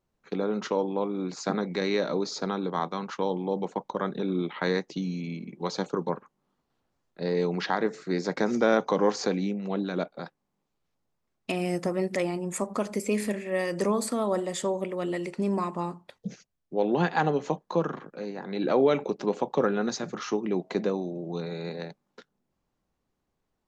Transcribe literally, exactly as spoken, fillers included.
خلال ان شاء الله السنة الجاية او السنة اللي بعدها ان شاء الله بفكر انقل حياتي واسافر بره. آه، ومش عارف اذا كان ده قرار سليم ولا لا. آه طب انت يعني مفكر تسافر دراسة ولا شغل ولا الاتنين مع بعض؟ والله انا بفكر، آه، يعني الاول كنت بفكر ان انا اسافر شغل وكده و...